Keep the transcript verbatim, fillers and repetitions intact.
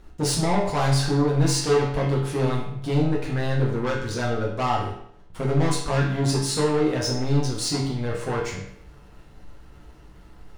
The small class who, in this state of public feeling, gain the command of the representative body, for the most part use it solely as a means of seeking their fortune.